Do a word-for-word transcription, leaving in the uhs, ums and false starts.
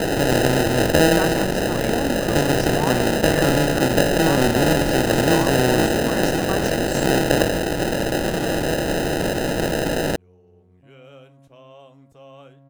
永远常在